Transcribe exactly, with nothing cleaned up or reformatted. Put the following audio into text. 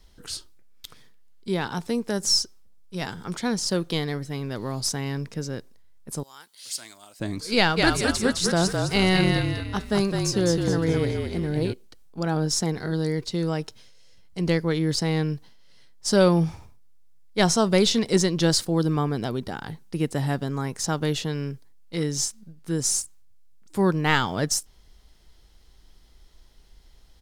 Yeah, I think that's, yeah, I'm trying to soak in everything that we're all saying because it, it's a lot. We're saying a lot of things. Yeah, yeah but it's, yeah, it's rich, rich stuff. stuff. And, and I think, I think to kind of reiterate what I was saying earlier too, like, and Derek, what you were saying. So, yeah, salvation isn't just for the moment that we die to get to heaven. Like, salvation is this for now. It's